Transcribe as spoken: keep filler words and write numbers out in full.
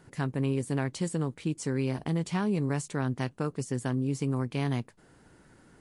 Company is an artisanal pizzeria and Italian restaurant that focuses on using organic,